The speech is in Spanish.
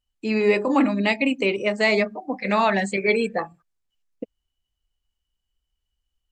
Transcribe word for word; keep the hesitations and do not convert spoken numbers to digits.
y vive como en una criteria, o sea, ellos como que no hablan, se gritan.